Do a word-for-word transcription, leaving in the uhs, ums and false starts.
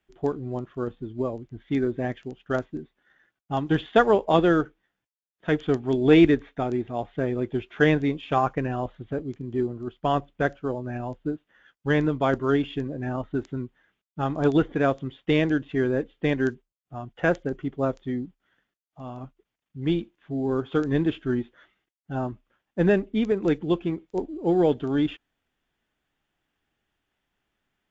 important one for us as well. We can see those actual stresses. Um, there's several other types of related studies, I'll say, like there's transient shock analysis that we can do, and response spectral analysis, random vibration analysis, and um, I listed out some standards here, that standard um, tests that people have to uh, meet for certain industries. Um, and then even like looking overall duration